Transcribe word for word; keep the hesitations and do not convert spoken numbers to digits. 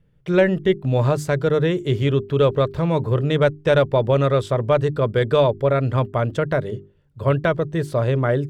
Atlantic ମହାସାଗରରେ ଏହି ଋତୁର ପ୍ରଥମ ଘୂର୍ଣ୍ଣିବାତ୍ୟାର ପବନର ସର୍ବାଧିକ ବେଗ ଅପରାହ୍ନ ପାଞ୍ଚଟାରେ ଘଣ୍ଟା ପ୍ରତି ଶହେ ମାଇଲ୍